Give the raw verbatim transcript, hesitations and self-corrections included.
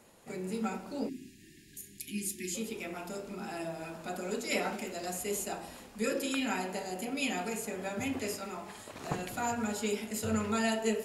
Coenzima Q in specifiche patologie anche della stessa biotina e della tiamina. Questi ovviamente sono eh, farmaci, sono malattie